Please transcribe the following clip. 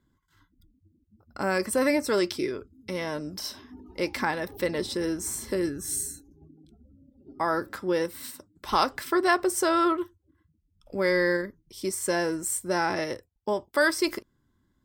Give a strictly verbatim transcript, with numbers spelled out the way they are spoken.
Uh, because I think it's really cute, and it kind of finishes his arc with Puck for the episode, where he says that, well, first he